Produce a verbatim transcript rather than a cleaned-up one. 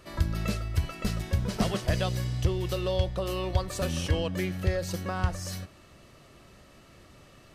I would head up to the local once assured me face at mass.